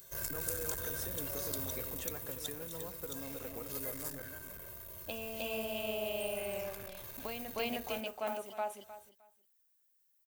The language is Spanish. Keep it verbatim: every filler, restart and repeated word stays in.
nombre de las canciones, entonces como que escucho las canciones nomás, pero no me recuerdo los nombres. Eh, bueno, bueno, tiene cuando pase.